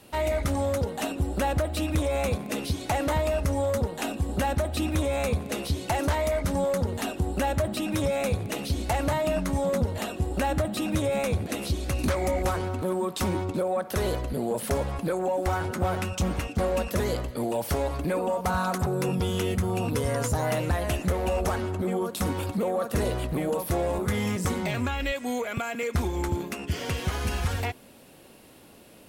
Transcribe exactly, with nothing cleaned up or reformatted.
Na betri bien, am I a boo? Na betri bien, am I a boo? Na betri bien, am I a boo? Na betri bien. No one, no two, no three, no four, no one, one, two, no three, no four, no babu me, no yes I like. No one, no two, no three, no four, easy. Am I a boo? Am I a boo?